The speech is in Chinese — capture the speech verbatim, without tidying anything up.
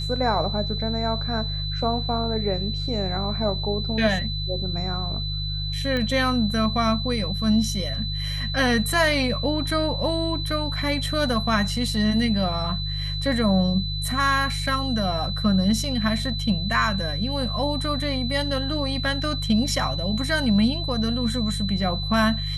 私了的话，就真的要看双方的人品，然后还有沟通细节怎么样了。是这样的话会有风险。呃，在欧洲，欧洲开车的话，其实那个这种擦伤的可能性还是挺大的，因为欧洲这一边的路一般都挺小的。我不知道你们英国的路是不是比较宽，